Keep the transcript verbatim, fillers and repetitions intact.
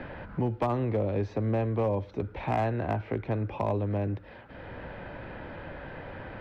Mubanga is a member of the Pan-African Parliament.